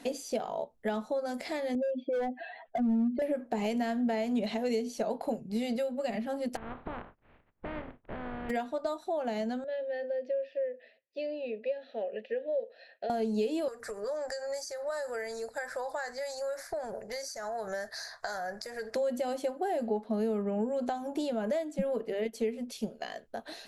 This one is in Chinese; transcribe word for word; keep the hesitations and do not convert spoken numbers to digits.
还小，然后呢，看着那些，嗯，就是白男白女，还有点小恐惧，就不敢上去搭话。嗯，然后到后来呢，慢慢的就是英语变好了之后，呃，也有主动跟那些外国人一块说话，就是因为父母就想我们，呃，就是多交些外国朋友，融入当地嘛。但其实我觉得其实是挺难的。